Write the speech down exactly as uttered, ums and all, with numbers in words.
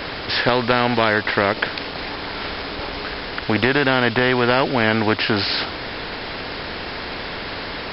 It's held down by our truck. We did it on a day without wind, which is